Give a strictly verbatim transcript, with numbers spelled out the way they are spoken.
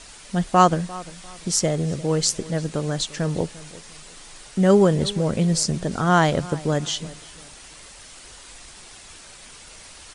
"My father," he said in a voice that nevertheless trembled, "no one is more innocent than I of the bloodshed."